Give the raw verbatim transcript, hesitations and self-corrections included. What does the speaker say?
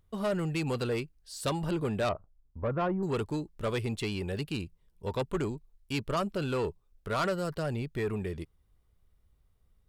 అమ్రోహా నుండి మొదలై సంభల్ గుండా బదాయూঁ వరకు ప్రవహించే ఈ నదికి ఒకప్పుడు ఈ ప్రాంతంలో ప్రాణదాత అని పేరుండేది.